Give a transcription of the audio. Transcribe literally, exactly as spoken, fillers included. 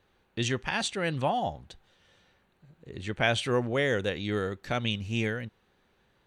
Is your pastor involved? Is your pastor aware that you're coming here?